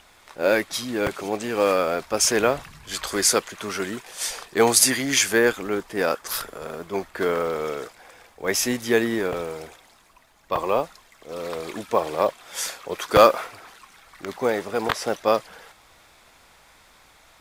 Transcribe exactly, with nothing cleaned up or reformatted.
euh, qui, euh, comment dire, euh, passait là. J'ai trouvé ça plutôt joli. Et on se dirige vers le théâtre. Euh, donc, euh, on va essayer d'y aller euh, par là euh, ou par là. En tout cas, le coin est vraiment sympa.